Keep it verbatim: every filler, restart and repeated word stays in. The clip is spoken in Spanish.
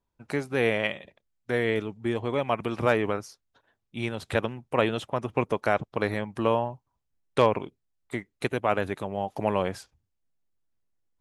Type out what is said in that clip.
que es de del videojuego de Marvel Rivals y nos quedaron por ahí unos cuantos por tocar. Por ejemplo, Thor, ¿qué, qué te parece? ¿Cómo, cómo lo es?